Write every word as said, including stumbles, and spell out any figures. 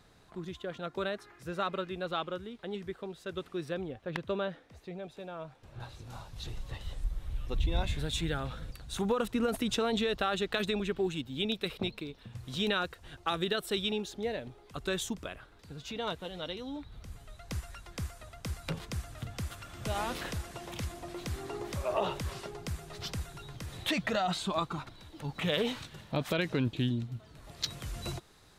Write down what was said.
kuřiště až nakonec, ze zábradlí na zábradlí, aniž bychom se dotkli země. Takže Tome, střihneme si na raz, dva, tři, teď. Začínáš? Začínám. Svoboda v téhle challenge je ta, že každý může použít jiné techniky, jinak a vydat se jiným směrem. A to je super. Začínáme tady na railu. Tak. Oh. Ty kráso, aka. OK. A tady končí.